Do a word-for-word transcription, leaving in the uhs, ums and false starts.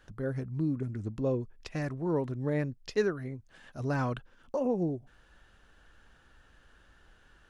The bear had moved under the blow. Tad whirled and ran, tithering aloud. "Oh!"